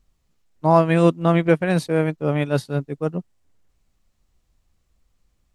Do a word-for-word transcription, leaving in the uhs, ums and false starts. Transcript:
No, amigo, no mi preferencia, obviamente, para mí es la sesenta y cuatro.